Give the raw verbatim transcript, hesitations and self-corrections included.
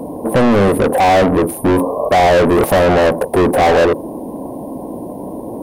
Finley is a tag that's used by the framework to toggle